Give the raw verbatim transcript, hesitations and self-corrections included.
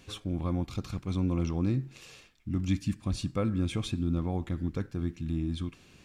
seront vraiment très très présentes dans la journée. L'objectif principal, bien sûr, c'est de n'avoir aucun contact avec les autres.